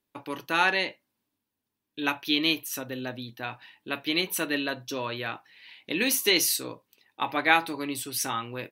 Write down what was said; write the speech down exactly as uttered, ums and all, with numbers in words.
a portare la pienezza della vita, la pienezza della gioia, e Lui stesso ha pagato con il suo sangue